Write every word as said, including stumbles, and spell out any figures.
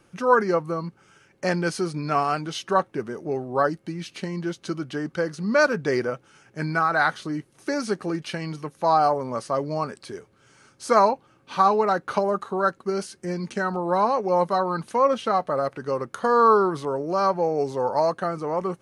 majority of them, and this is non-destructive. It will write these changes to the JPEG's metadata and not actually physically change the file unless I want it to. So how would I color correct this in Camera Raw? Well, if I were in Photoshop, I'd have to go to curves or levels or all kinds of other